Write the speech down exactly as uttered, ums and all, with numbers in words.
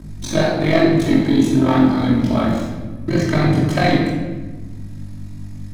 Set the empty piece of angle in place. Just going to take